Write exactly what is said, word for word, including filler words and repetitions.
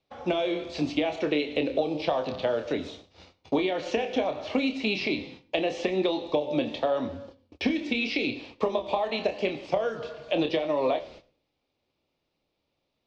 now since yesterday in uncharted territories. We are set to have three Taoiseach in a single government term. Two Taoiseach from a party that came third in the general election.